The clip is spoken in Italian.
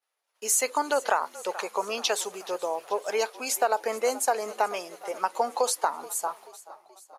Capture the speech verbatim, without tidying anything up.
Il secondo tratto, che comincia subito dopo, riacquista la pendenza lentamente, ma con costanza.